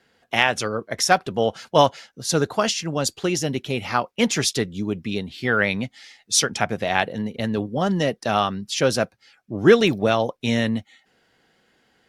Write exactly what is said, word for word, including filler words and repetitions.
ads are acceptable. Well, so the question was, please indicate how interested you would be in hearing a certain type of ad. And, and the one that um, shows up really well in